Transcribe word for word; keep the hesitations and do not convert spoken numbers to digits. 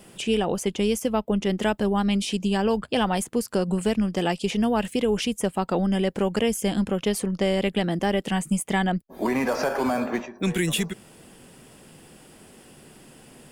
Și la O S C E se va concentra pe oameni și dialog. El a mai spus că guvernul de la Chișinău ar fi reușit să facă unele progrese în procesul de reglementare transnistreană. În principiu